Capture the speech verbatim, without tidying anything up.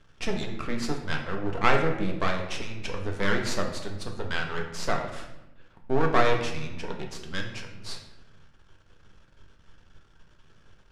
An increase of matter would either be by a change of the very substance of the matter itself, or by a change of its dimensions.